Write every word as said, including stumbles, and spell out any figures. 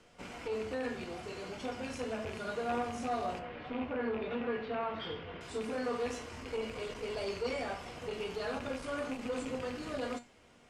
En términos de que muchas veces las personas de la avanzada sufren lo que es el rechazo, sufren lo que es eh, eh, la idea de que ya la persona cumplió su cometido, ya no